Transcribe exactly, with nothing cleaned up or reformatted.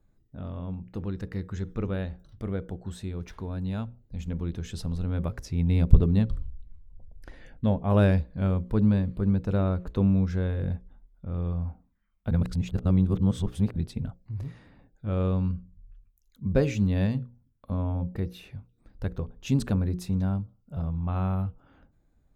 To boli také akože prvé, prvé pokusy očkovania, takže neboli to ešte samozrejme vakcíny a podobne. No ale poďme, poďme teda k tomu, že medicína. Mm-hmm. Bežne, keď takto, čínska medicína má